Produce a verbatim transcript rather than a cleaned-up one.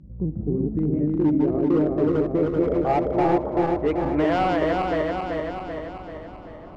एक नया